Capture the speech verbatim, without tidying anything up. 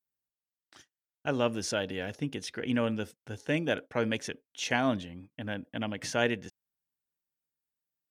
I love this idea. I think it's great. You know, and the the thing that probably makes it challenging, and then and I'm excited to